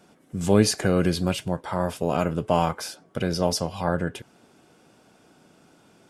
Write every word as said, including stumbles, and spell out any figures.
Voice code is much more powerful out of the box, but it is also harder to